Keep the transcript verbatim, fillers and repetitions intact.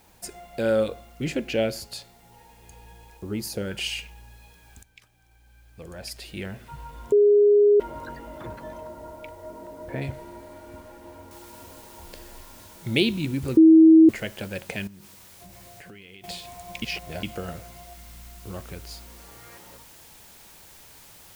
Uh, we should just research the rest here. Okay. Maybe we will get a tractor that can create cheaper rockets.